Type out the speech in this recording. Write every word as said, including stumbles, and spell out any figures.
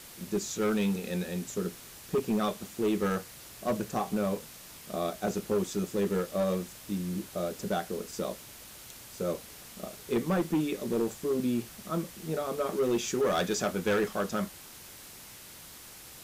discerning and, and sort of picking out the flavor of the top note uh, as opposed to the flavor of the uh, tobacco itself. So uh, it might be a little fruity. I'm, you know, I'm not really sure. I just have a very hard time